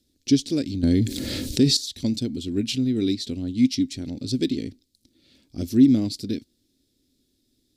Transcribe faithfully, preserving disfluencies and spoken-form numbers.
Just to let you know, this content was originally released on our YouTube channel as a video. I've remastered it